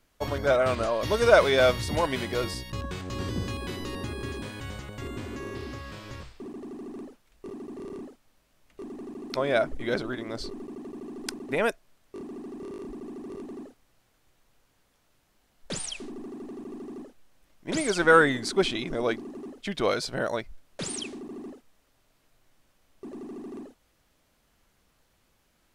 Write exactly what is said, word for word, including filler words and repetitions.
Something like that, I don't know. And look at that, we have some more Mimikas. Oh yeah, you guys are reading this. Damn it. Mimikas are very squishy. They're like chew toys, apparently.